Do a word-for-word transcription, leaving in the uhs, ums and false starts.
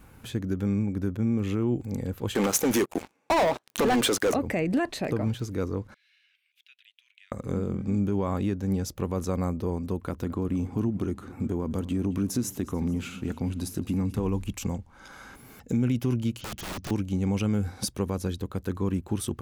Gdybym, gdybym żył w osiemnastym wieku. O! To dla... bym się zgadzał. Okej, okay, dlaczego? To bym się zgadzał. Wtedy liturgia była jedynie sprowadzana do, do kategorii rubryk. Była bardziej rubrycystyką niż jakąś dyscypliną teologiczną. My liturgiki, liturgii nie możemy sprowadzać do kategorii kursu